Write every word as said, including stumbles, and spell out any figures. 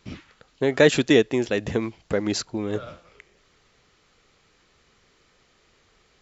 then guy shooting at things like damn primary school man